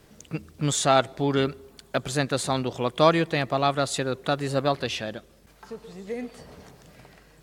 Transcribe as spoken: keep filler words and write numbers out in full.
Começar por apresentação do relatório. Tem a palavra a senhora deputada Isabel Teixeira. senhor Presidente,